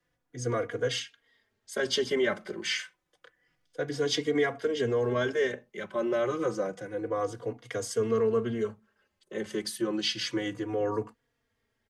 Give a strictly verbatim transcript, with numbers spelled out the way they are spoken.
Bizim arkadaş saç çekimi yaptırmış. Tabii saç çekimi yaptırınca normalde yapanlarda da zaten hani bazı komplikasyonlar olabiliyor. Enfeksiyonlu şişmeydi, morluk